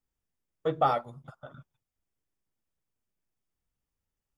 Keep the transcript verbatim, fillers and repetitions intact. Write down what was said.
Foi pago.